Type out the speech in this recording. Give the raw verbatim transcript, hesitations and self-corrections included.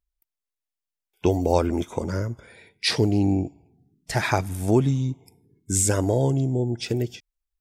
دنبال میکنم، چون این تحولی زمانی ممکنه که